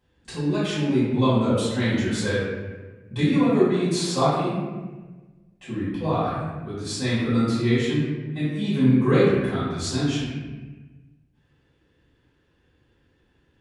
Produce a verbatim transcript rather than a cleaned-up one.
Intellectually blown-up stranger said, "Do you ever read Saki?" To reply, with the same pronunciation and even greater condescension,